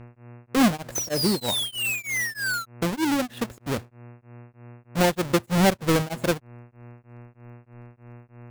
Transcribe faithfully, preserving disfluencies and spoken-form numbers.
Итак, Виво. Уильям Шекспир. Может быть, мертвые нас